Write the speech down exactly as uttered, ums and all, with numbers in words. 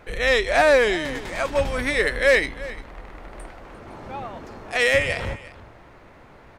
Hey, hey, come over here. Hey. Hey, hey, hey.